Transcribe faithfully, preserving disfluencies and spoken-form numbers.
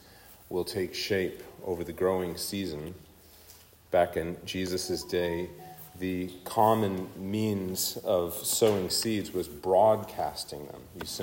will take shape over the growing season. Back in Jesus' day, the common means of sowing seeds was broadcasting them. You